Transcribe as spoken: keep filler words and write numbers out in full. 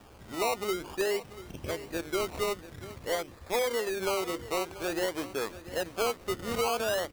lovely shape and condition and totally loaded books and everything. And books, if you want to